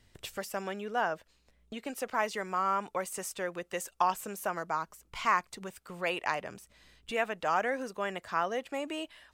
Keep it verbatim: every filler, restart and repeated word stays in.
for someone you love. You can surprise your mom or sister with this awesome summer box packed with great items. Do you have a daughter who's going to college maybe?